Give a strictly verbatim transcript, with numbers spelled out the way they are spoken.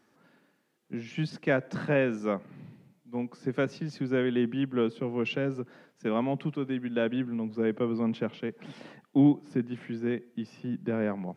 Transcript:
jusqu'à treize. Donc c'est facile si vous avez les Bibles sur vos chaises, c'est vraiment tout au début de la Bible, donc vous n'avez pas besoin de chercher, ou c'est diffusé ici derrière moi.